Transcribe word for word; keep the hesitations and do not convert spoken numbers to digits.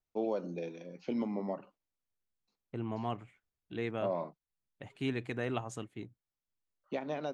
هو ال- فيلم الممر. الممر. ليه بقى؟ اه. احكي لي كده ايه اللي حصل فيه. يعني انا